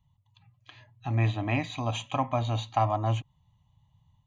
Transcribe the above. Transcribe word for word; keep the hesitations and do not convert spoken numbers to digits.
A més a més, les tropes estaven esgotades.